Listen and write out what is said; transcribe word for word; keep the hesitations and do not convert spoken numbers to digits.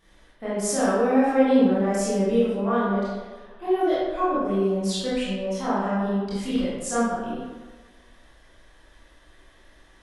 And so, wherever in England I see a beautiful monument, I know that probably the inscription will tell how he defeated somebody.